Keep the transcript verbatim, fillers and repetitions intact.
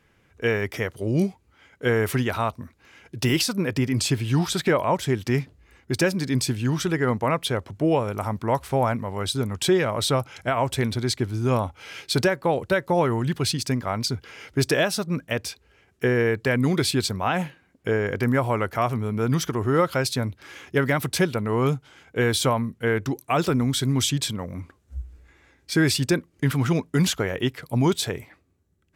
øh, kan jeg bruge, øh, fordi jeg har den. Det er ikke sådan, at det er et interview, så skal jeg jo aftale det. Hvis det er sådan et interview, så lægger jeg jo en båndoptager på bordet, eller har en blog foran mig, hvor jeg sidder og noterer, og så er aftalen, så det skal videre. Så der går, der går jo lige præcis den grænse. Hvis det er sådan, at øh, der er nogen, der siger til mig, øh, af dem jeg holder kaffemøde med, nu skal du høre, Christian, jeg vil gerne fortælle dig noget, øh, som øh, du aldrig nogensinde må sige til nogen. Så vil jeg sige, den information ønsker jeg ikke at modtage.